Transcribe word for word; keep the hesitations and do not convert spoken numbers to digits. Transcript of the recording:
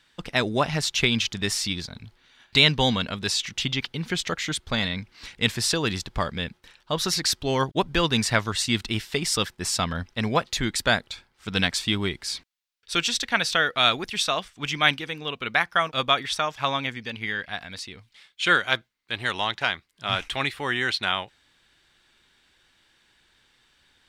Look at what has changed this season. Dan Bowman of the Strategic Infrastructures Planning and Facilities Department helps us explore what buildings have received a facelift this summer and what to expect for the next few weeks. So just to kind of start uh, with yourself, would you mind giving a little bit of background about yourself? How long have you been here at M S U? Sure. I've been here a long time, uh, twenty-four years now.